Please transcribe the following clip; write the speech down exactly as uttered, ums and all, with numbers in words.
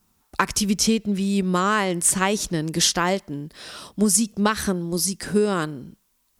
Aktivitäten wie Malen, Zeichnen, Gestalten, Musik machen, Musik hören,